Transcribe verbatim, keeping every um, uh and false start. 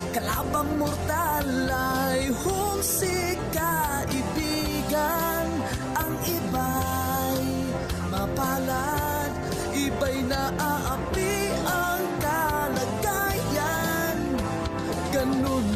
Kalabang mortal ay humsik kaibigan. Ang iba'y mapalad, iba'y naaapi ang kalagayan. Ganun